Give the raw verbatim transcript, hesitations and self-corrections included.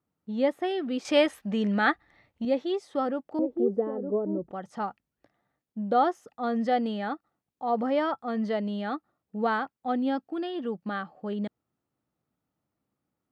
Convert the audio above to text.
यसै विशेष दिनमा यही स्वरूपको पूजा गर्नुपर्छ। दश अञ्जनेय, अभय अञ्जनेय वा अन्य कुनै रूपमा होइन।